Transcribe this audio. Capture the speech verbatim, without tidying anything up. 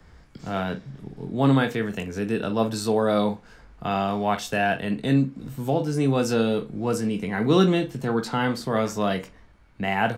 Uh, one of my favorite things. I did. I loved Zorro. Uh, watched that, and and Walt Disney was a was a neat thing. I will admit that there were times where I was like mad